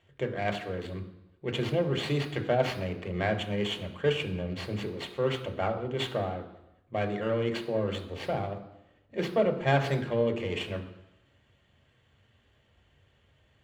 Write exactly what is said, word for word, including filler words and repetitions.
of asterism, which has never ceased to fascinate the imagination of Christendom since it was first aboutly described by the early explorers of the South, is but a passing collocation of